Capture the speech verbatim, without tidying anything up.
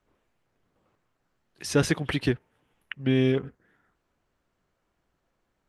C'est assez compliqué. Mais